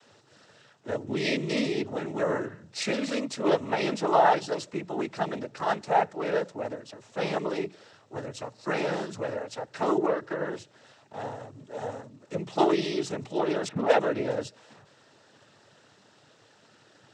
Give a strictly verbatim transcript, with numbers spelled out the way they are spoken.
that we need when we're choosing to evangelize those people we come into contact with, whether it's our family, whether it's our friends, whether it's our co-workers, um, um, employees, employers, whoever it is.